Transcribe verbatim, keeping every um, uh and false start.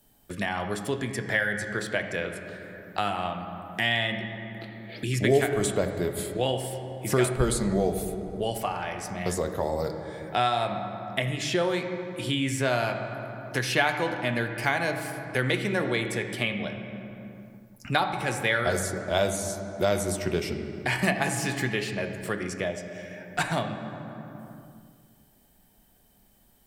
now. We're flipping to Perrin's perspective. Um, and he's been... Wolf ca- perspective. Wolf. He's First person wolf. Wolf eyes, man. As I call it. Um, and he's showing... He's... Uh, they're shackled and they're kind of... They're making their way to Caemlyn. Not because they're... As, as, as is tradition. As is tradition for these guys. Um...